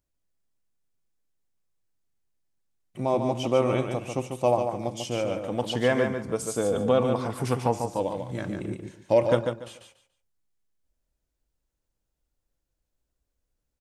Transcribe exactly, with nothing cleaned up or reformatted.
ما ماتش بايرن انتر شفته طبعا، كان ماتش كان ماتش جامد، بس بايرن ما حلفوش الحظ طبعا يعني. حوار كان